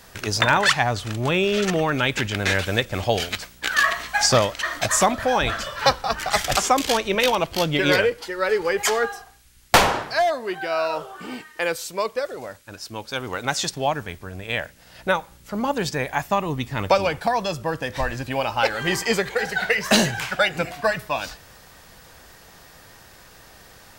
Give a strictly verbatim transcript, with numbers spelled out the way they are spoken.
is now it has way more nitrogen in there than it can hold. So at some point, at some point, you may want to plug your Get ear. Get ready, get ready, wait for it. There we go. And it's smoked everywhere. And it smokes everywhere. And that's just water vapor in the air. Now, for Mother's Day, I thought it would be kind of cool. By the way, Carl does birthday parties if you want to hire him. He's, he's, a, he's, a, he's, a, he's a great, great, great fun.